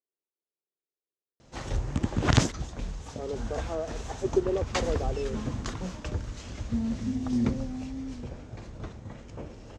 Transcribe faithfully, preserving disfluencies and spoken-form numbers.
انا بصراحه احب ان انا اتفرج عليه.